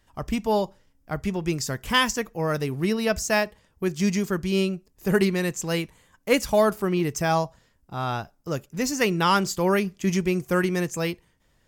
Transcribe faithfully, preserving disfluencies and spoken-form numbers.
Are people are people being sarcastic, or are they really upset with Juju for being thirty minutes late? It's hard for me to tell. Uh, look, this is a non-story, Juju being thirty minutes late.